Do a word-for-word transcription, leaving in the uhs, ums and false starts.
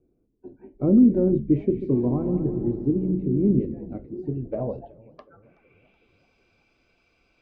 Only those bishops aligned with the Resilient Communion are considered valid.